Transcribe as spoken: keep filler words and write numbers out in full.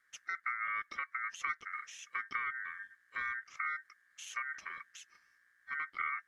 Sometimes, again, and fact, sometimes, and again.